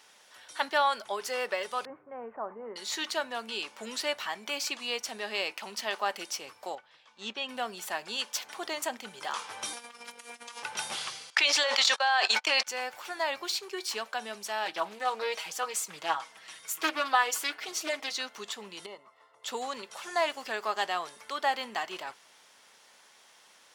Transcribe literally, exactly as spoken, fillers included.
한편 어제 멜버른 시내에서는 수천 명이 봉쇄 반대 시위에 참여해 경찰과 대치했고 이백 명 이상이 체포된 상태입니다. 퀸즐랜드주가 이틀째 코로나십구 신규 지역 감염자 영 명을 달성했습니다. 스티븐 마일스 퀸즐랜드주 부총리는 좋은 코로나십구 결과가 나온 또 다른 날이라고